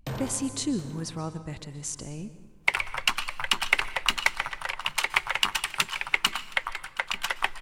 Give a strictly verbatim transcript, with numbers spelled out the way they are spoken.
Bessie too was rather better this day.